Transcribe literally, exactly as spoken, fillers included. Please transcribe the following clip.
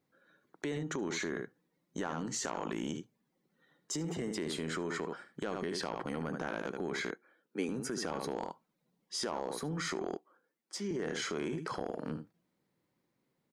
编著是杨小黎。今天建勋叔叔要给小朋友们带来的故事名字叫做《小松鼠借水桶》。